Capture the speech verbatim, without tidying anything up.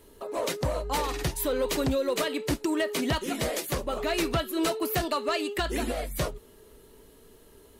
Ah, solo konyolo bali putule filaka. Bagay bazunoko sanga vai kata.